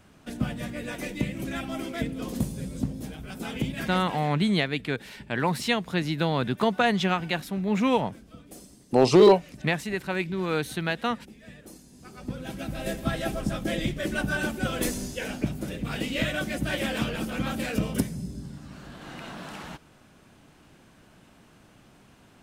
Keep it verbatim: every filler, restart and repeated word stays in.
En ligne avec l'ancien président de campagne, Gérard Garçon. Bonjour. Bonjour. Merci d'être avec nous ce matin.